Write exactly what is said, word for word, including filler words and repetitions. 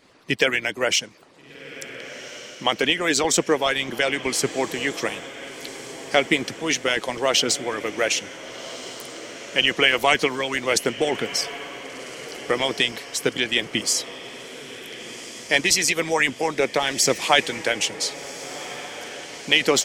deterring aggression. Montenegro is also providing valuable support to Ukraine, helping to push back on Russia's war of aggression. And you play a vital role in Western Balkans, promoting stability and peace. And this is even more important at times of heightened tensions. NATO's